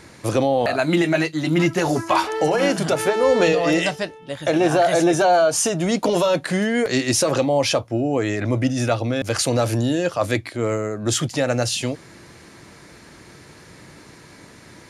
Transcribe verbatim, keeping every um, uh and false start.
Vraiment... Elle a mis les, les militaires au pas. Oui, tout à fait, non, mais... Non, elle, les a fait, les elle, les a, elle les a séduits, convaincus, et, et ça, vraiment, chapeau. Et elle mobilise l'armée vers son avenir, avec euh, le soutien à la nation.